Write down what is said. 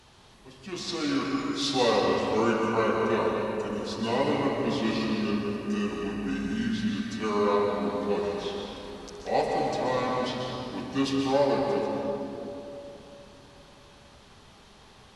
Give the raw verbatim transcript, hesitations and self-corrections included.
Let's just say your slab is very cracked out, and it's not in a position that, that it would be easy to tear out and replace. Oftentimes, with this product,